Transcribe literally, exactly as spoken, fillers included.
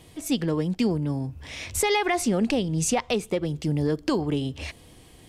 del siglo veintiuno, celebración que inicia este veintiuno de octubre.